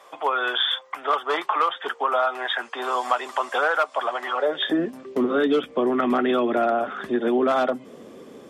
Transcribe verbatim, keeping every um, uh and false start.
Pues dos vehículos circulan en sentido Marín-Pontevedra por la avenida Orense, uno de ellos por una maniobra irregular